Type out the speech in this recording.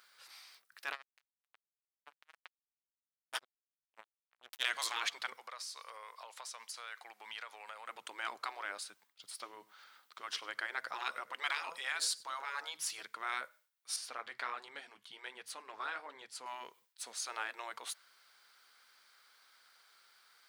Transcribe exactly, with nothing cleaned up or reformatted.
která je jako zvláštní ten obraz uh, alfa samce jako Lubomíra Volného nebo Tomia Okamury, já si představuju takového člověka jinak, ale uh, pojďme dál. Je spojování církve s radikálními hnutími něco nového, něco, co se najednou jako